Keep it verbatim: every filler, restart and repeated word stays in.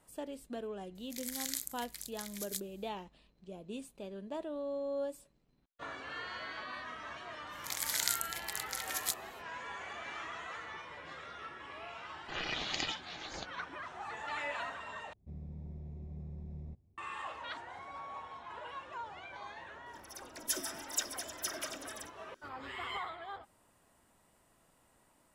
series baru lagi dengan vibes yang berbeda. Jadi stay tune terus.